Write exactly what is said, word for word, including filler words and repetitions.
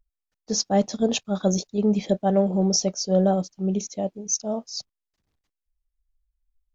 Des Weiteren sprach er sich gegen die Verbannung Homosexueller aus dem Militärdienst aus.